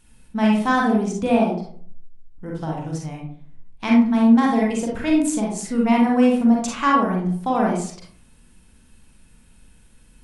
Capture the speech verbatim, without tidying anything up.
"My father is dead," replied José, "and my mother is a princess who ran away from a tower in the forest."